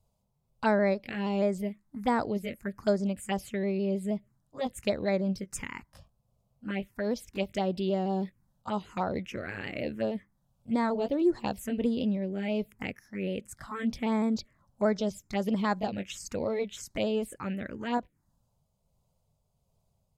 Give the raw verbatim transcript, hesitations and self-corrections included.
Alright guys, that was it for clothes and accessories. Let's get right into tech. My first gift idea, a hard drive. Now, whether you have somebody in your life that creates content or just doesn't have that much storage space on their laptop,